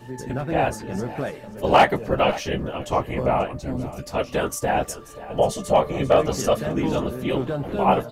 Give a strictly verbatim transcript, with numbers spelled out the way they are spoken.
Nothing else can replace. The lack of production I'm talking about in terms of the touchdown stats. I'm also talking about the stuff he leaves on the field. A lot of